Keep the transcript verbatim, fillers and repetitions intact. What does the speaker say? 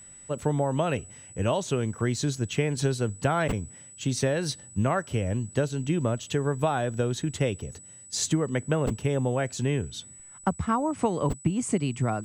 for more money. It also increases the chances of dying. She says Narcan doesn't do much to revive those who take it. Stuart McMillan, K M O X News. A powerful obesity drug